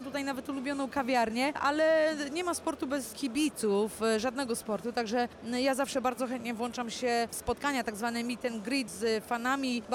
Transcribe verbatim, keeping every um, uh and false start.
Tutaj nawet ulubioną kawiarnię, ale nie ma sportu bez kibiców, żadnego sportu, także ja zawsze bardzo chętnie włączam się w spotkania, tak zwane meet and greet z fanami.